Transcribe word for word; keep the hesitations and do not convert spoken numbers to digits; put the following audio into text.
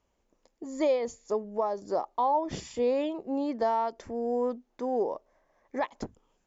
This was all she needed to do. Right.